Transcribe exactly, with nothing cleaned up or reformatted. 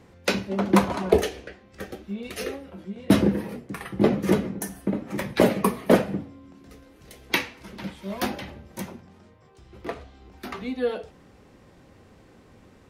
hierin, hierin. Zo. Die de